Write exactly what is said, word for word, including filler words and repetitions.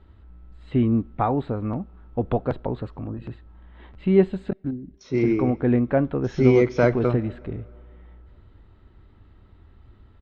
sin pausas, ¿no? O pocas pausas, como dices. Sí, ese es el, el- como Sí, que el encanto de ese sí, nuevo tipo de exacto. series que...